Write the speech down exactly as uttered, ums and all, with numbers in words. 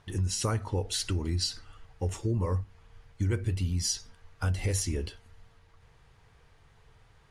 in the Cyclops stories of Homer, Euripides, and Hesiod.